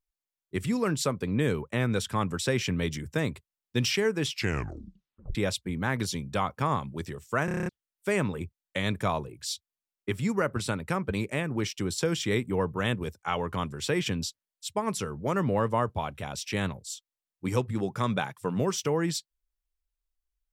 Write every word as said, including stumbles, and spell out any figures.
If you learned something new and this conversation made you think, then share this channel, T S B magazine dot com, with your friends, family, and colleagues. If you represent a company and wish to associate your brand with our conversations, sponsor one or more of our podcast channels. We hope you will come back for more stories